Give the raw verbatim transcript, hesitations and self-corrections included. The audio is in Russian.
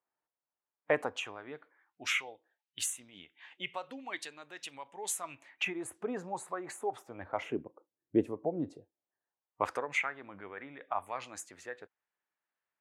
Этот человек ушел из семьи. И подумайте над этим вопросом через призму своих собственных ошибок. Ведь вы помните, во втором шаге мы говорили о важности взять